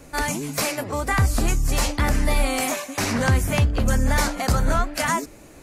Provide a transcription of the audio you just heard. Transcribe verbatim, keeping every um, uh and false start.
생각보다 쉽지 않네 너의 생일과 나의 번호까지